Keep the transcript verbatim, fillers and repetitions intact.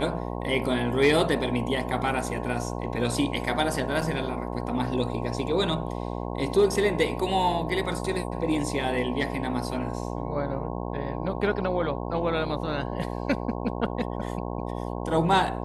eh, con el ruido te permitía escapar hacia atrás. Eh, pero sí, escapar hacia atrás era la respuesta más lógica. Así que bueno, estuvo excelente. ¿Cómo, qué le pareció la experiencia del viaje en Amazonas? Bueno, eh, no creo que no vuelo, no vuelo al Amazonas. Trauma,